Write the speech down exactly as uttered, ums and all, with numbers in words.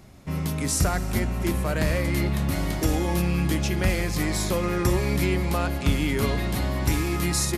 Chissà che ti farei, undici mesi son lunghi ma io ti dissi